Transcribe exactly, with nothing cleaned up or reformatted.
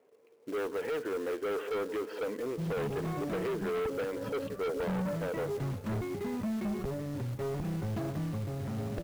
Their behavior may therefore give some insight into the behavior of ancestral wild cattle.